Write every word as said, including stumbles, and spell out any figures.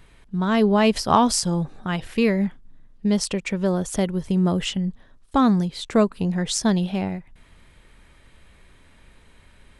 My wife's also, I fear, Mister Travilla said with emotion, fondly stroking her sunny hair.